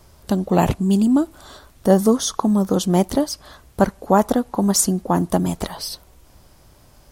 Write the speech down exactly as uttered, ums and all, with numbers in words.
rectangular mínima de dos coma dos metres per quatre coma cinquanta metres.